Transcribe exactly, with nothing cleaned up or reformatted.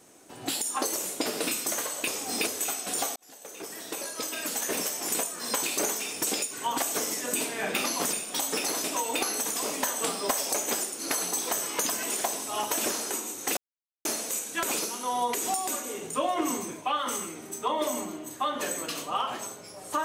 ドンパンドンパンってやってみましょうか。